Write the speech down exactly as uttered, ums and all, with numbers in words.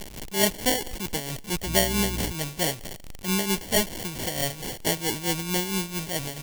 We have hurt people with the very mention of death, and many self-concerns as it were the main endeavour